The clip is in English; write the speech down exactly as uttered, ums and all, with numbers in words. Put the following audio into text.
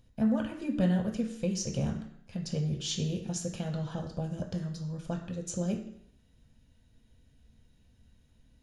"And what have you been at with your face again?" continued she, as the candle held by that damsel reflected its light.